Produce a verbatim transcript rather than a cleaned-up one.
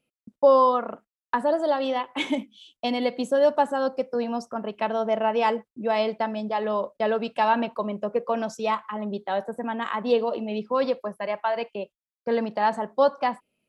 por azares de la vida, en el episodio pasado que tuvimos con Ricardo de Radial, yo a él también ya lo, ya lo ubicaba, me comentó que conocía al invitado esta semana, a Diego, y me dijo, oye, pues estaría padre que, que lo invitaras al podcast.